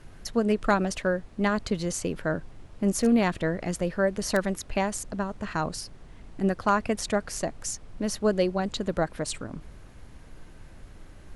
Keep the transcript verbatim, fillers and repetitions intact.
when they promised her not to deceive her. And soon after, as they heard the servants pass about the house, and the clock had struck six, Miss Woodley went to the breakfast room.